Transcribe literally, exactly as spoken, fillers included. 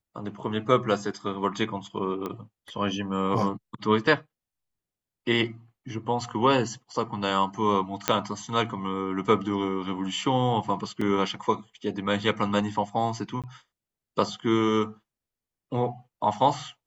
un des premiers peuples à s'être révolté contre euh, ce régime euh, Ouais. autoritaire. Et je pense que ouais, c'est pour ça qu'on a un peu euh, montré à l'international comme le, le peuple de ré- révolution, enfin parce que à chaque fois qu'il y a des ma- il y a plein de manifs en France et tout, parce que on- en France,